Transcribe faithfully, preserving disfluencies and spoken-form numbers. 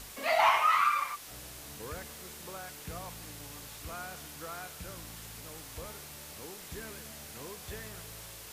Breakfast, black coffee, one slice of dry toast. No butter, no jelly, no jam.